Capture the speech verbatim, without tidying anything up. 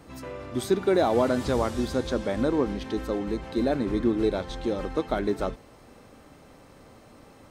दुसरीकडे आव्हाडांच्या वाढदिवसाच्या बॅनरवर निष्ठेचा उल्लेख केल्याने वेगवेगळे राजकीय अर्थ काढले जात